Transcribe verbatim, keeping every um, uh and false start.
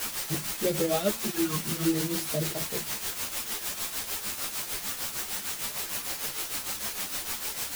Lo he probado, pero no, no me gusta el café.